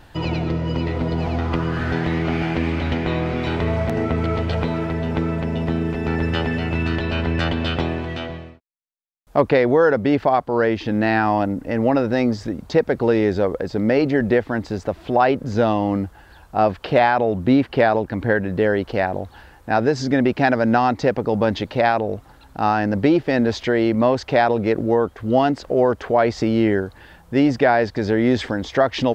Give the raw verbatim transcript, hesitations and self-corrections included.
Okay, we're at a beef operation now, and, and one of the things that typically is a, is a major difference is the flight zone of cattle, beef cattle compared to dairy cattle. Now this is going to be kind of a non-typical bunch of cattle. Uh, in the beef industry, most cattle get worked once or twice a year. These guys, because they're used for instructional